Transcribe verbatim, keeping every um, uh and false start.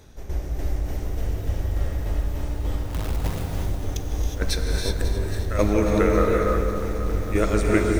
अच्छा, about your husband.